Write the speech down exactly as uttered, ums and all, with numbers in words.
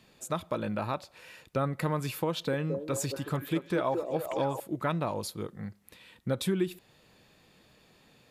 Nachbarländer hat, dann kann man sich vorstellen, dass sich die Konflikte auch oft auf Uganda auswirken. Natürlich